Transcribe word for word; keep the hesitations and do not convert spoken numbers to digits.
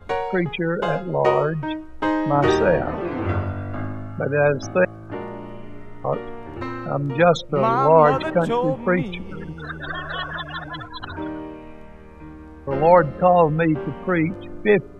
creature at large myself, but as things, I'm just a My large country preacher. The Lord called me to preach fifty